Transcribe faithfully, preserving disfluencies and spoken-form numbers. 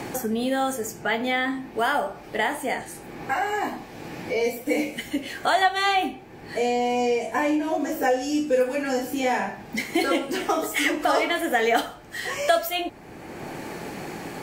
Estados Unidos, España. Wow, gracias. Ah, este. Hola, May. Eh, ay, no, me salí, pero bueno, decía top, top cinco. Todavía no se salió. Top cinco.